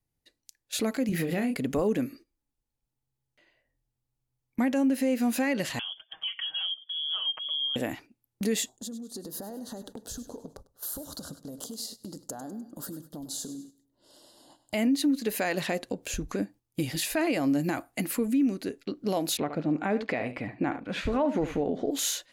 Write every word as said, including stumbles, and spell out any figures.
Slakken die verrijken de bodem. Maar dan de V van veiligheid. Dus ze moeten de veiligheid opzoeken op vochtige plekjes in de tuin of in het plantsoen. En ze moeten de veiligheid opzoeken jegens vijanden. Nou, en voor wie moeten landslakken dan uitkijken? Nou, dat is vooral voor vogels